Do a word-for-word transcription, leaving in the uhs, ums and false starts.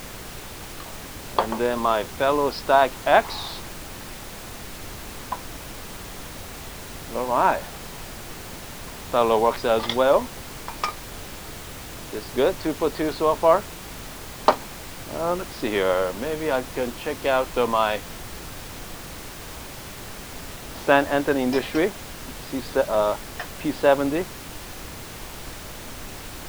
And then my fellow Stag X. Alright. Fellow works as well. It's good. Two for two so far. Uh, let's see here. Maybe I can check out uh, my Saint Anthony Industry C, uh, P seventy.